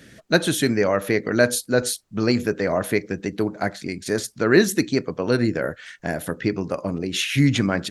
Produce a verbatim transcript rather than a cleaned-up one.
let's assume they are fake, or let's let's believe that they are fake, that they don't actually exist. There is the capability there uh, for people to unleash huge amounts